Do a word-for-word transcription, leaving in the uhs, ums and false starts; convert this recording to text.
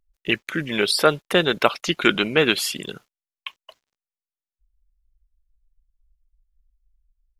et plus d'une centaine d'articles de médecine.